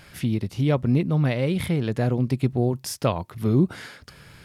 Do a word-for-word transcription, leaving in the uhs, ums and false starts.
feiern hier aber nicht nur eine Kirche, der runde Geburtstag, weil